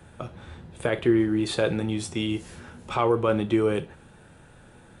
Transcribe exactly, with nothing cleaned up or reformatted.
factory reset and then use the power button to do it.